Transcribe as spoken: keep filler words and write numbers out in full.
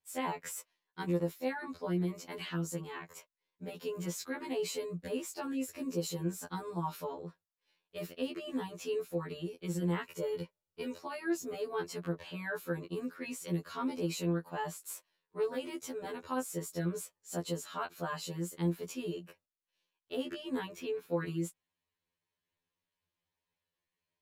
sex under the Fair Employment and Housing Act, making discrimination based on these conditions unlawful. If A B nineteen forty is enacted, employers may want to prepare for an increase in accommodation requests related to menopause systems such as hot flashes and fatigue. A B nineteen forty's